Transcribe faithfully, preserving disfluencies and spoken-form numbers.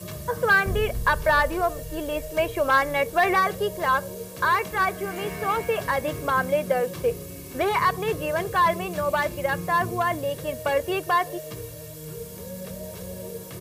Wanted अपराधियों की list में शुमार नटवरलाल के खिलाफ आठ राज्यों में सौ से अधिक मामले दर्ज थे। वह अपने जीवन काल में नौ बार गिरफ्तार हुआ, लेकिन पड़ती एक बात की